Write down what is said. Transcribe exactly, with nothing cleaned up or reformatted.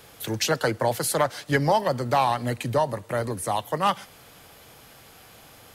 stručnjaka i profesora je mogla da da neki dobar predlog zakona.